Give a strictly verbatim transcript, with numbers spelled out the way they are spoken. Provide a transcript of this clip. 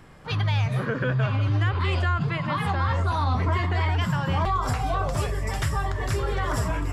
Fitness. Lovely job, fitness.